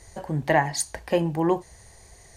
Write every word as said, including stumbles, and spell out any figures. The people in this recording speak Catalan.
de contrast que involucra